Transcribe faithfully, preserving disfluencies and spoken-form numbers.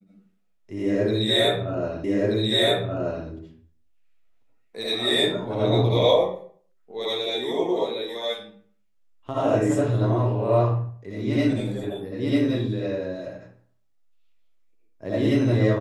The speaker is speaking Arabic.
يا الريال رجال يا الريال رجال. الين ولا الدولار ولا اليورو ولا اليوان؟ هذه سهلة مرة. الين الين ال- الين الياباني.